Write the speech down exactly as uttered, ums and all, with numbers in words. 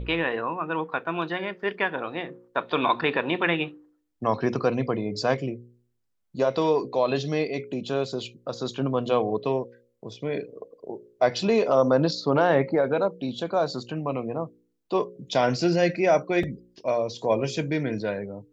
के गए हो, अगर वो खत्म हो जाएंगे फिर क्या करोगे? तब तो नौकरी करनी पड़ेगी। नौकरी तो करनी पड़ी, एग्जैक्टली exactly. या तो कॉलेज में एक टीचर असिस्टेंट बन जाओ, वो तो उसमें एक्चुअली uh, मैंने सुना है कि अगर आप टीचर का असिस्टेंट बनोगे ना तो चांसेस है कि आपको एक स्कॉलरशिप uh, भी मिल जाएगा।